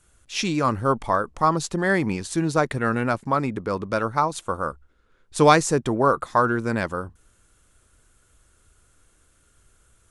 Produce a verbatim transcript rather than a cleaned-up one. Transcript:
She, on her part, promised to marry me as soon as I could earn enough money to build a better house for her. So I set to work harder than ever.